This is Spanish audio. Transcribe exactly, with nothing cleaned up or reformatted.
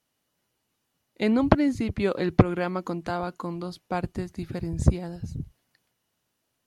En un principio el programa contaba con dos partes diferenciadas.